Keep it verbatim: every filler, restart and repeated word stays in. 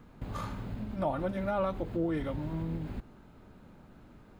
หนอนมันยังน่ารักกว่าปูอีกอะ